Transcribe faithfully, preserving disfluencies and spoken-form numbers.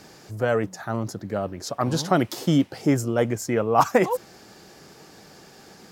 Very talented at gardening, so I'm just trying to keep his legacy alive.